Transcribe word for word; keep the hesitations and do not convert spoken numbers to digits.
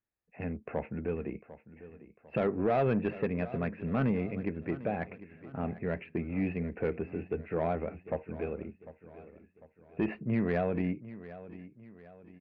and profitability. So rather than just setting out to make some money and give a bit back, um, you're actually using purpose as the driver of profitability. This new reality